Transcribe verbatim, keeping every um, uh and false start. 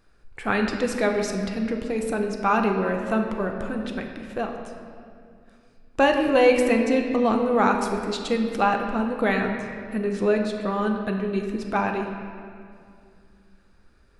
trying to discover some tender place on his body where a thump or a punch might be felt. But he lay extended along the rocks with his chin flat upon the ground and his legs drawn underneath his body.